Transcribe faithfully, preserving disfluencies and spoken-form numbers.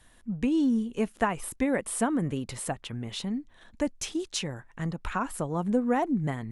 Be, if thy spirit summon thee to such a mission, the teacher and apostle of the red men.